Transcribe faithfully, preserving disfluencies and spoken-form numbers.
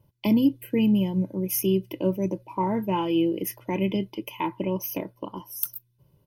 Any premium received over the par value is credited to capital surplus.